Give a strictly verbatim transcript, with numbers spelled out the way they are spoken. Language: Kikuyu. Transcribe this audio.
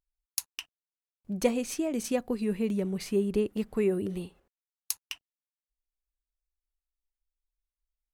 Njahĩ ciarĩ cia kũhiũhĩria mũciĩ irĩ Gĩkũyũ-inĩ.